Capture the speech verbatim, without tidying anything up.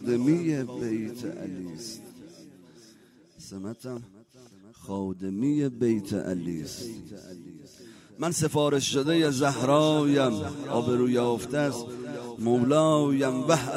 خادمی بیت علی است. سمتم خادمی بیت علی است. من سفارش شده زهرایم، آبرو یافته از مولایم.